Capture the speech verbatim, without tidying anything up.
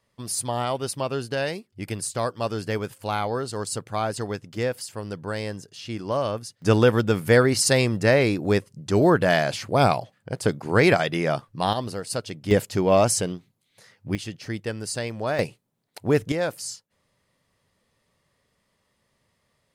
Smile this Mother's Day. You can start Mother's Day with flowers or surprise her with gifts from the brands she loves, delivered the very same day with DoorDash. Wow, that's a great idea. Moms are such a gift to us, and we should treat them the same way with gifts.